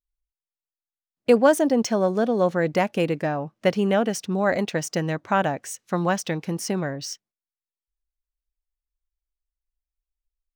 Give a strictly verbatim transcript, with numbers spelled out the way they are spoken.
It wasn't until a little over a decade ago that he noticed more interest in their products from Western consumers.